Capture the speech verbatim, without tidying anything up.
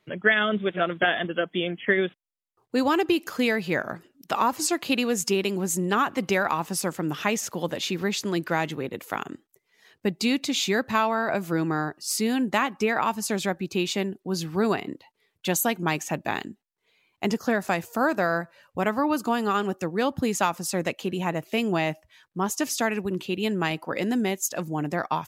the grounds, which none of that ended up being true. We want to be clear here. The officer Katie was dating was not the DARE officer from the high school that she recently graduated from. But due to sheer power of rumor, soon that DARE officer's reputation was ruined, just like Mike's had been. And to clarify further, whatever was going on with the real police officer that Katie had a thing with must have started when Katie and Mike were in the midst of one of their off